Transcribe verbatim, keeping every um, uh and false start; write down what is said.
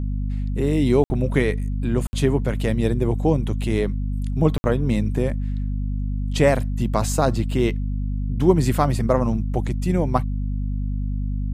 e io comunque lo facevo perché mi rendevo conto che molto probabilmente certi passaggi che due mesi fa mi sembravano un pochettino ma